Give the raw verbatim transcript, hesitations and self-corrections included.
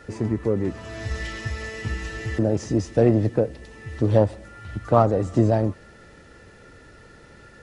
Some people a bit. You know, it's, it's very difficult to have a car that is designed